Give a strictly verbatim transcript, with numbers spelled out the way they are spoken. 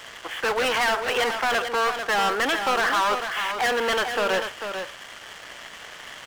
that we have in front of both the Minnesota House and the Minnesota